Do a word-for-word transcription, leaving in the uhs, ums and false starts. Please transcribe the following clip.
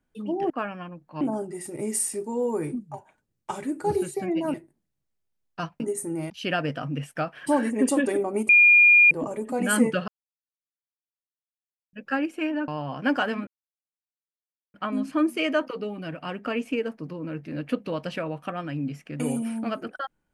見たからなのか。そうなんですね。え、すごい。うん。あ、アルカおリすすめです。性なんあ、ですね。調べたんですか？ そうですね。ちょっと今見たけど、アルカリ性。なんと、アルカリ性だか。なんかでも、あの、酸性だとどうなる、アルカリ性だとどうなるっていうのはちょっと私はわからないんですけえど、なんか、ー